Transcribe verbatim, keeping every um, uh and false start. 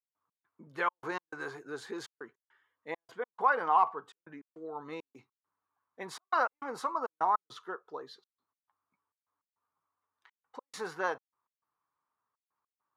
delve into this, this history. And it's been quite an opportunity for me. And some of, even some of the nondescript places. Places that